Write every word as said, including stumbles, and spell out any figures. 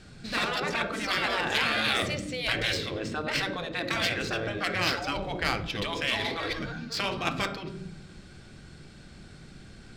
Da un sacco di tempo. Sì, sì. Adesso è stato un sacco di tempo. È sempre pagato, gioco calcio. Insomma, ha fatto un